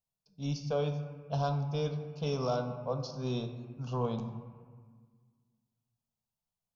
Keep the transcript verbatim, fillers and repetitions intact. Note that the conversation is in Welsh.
Ieithoedd ehangdir Ceulan Pontyddud yn Rhwyn.